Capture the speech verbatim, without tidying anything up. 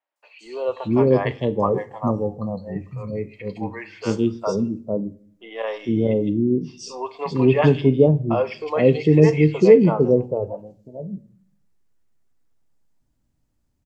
fio era Tafagás, uma aberta na boca, né? Conversando, sabe? E aí, e aí o outro não podia rir. Podia rir. Aí eu imaginei que seria isso, né, cara?